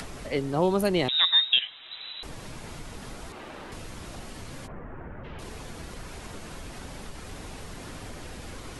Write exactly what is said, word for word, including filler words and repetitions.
ان هو مثلا يعني